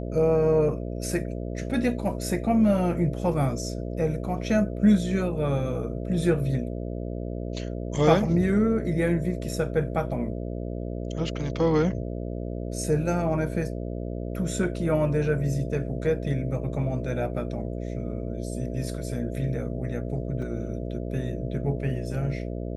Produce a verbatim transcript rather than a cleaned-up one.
Euh, c'est, tu peux dire que c'est comme euh, une province. Elle contient plusieurs, euh, plusieurs villes. Ouais, Parmi eux, il y a une ville qui s'appelle Patong. ah, je connais pas, ouais. Celle-là, en effet, tous ceux qui ont déjà visité Phuket, ils me recommandent d'aller à Patong. Je- ils disent que c'est une ville où il y a beaucoup de, de, pays- de beaux paysages.